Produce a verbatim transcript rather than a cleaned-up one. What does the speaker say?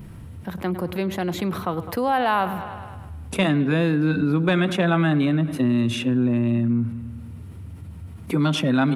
איך אתם כותבים שאנשים חרטו עליו? כן, זה, זו באמת שאלה מעניינת של... הייתי אומר שאלה